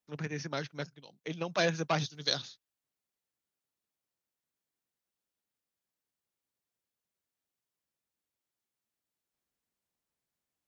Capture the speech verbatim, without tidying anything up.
Não pertence mais que o Metagnomo. Ele não parece ser parte do universo.